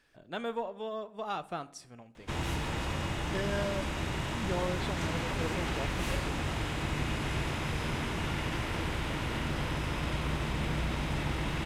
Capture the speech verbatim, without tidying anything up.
Nej, men vad, vad, vad är fantasy för någonting? Eh, jag känner det första.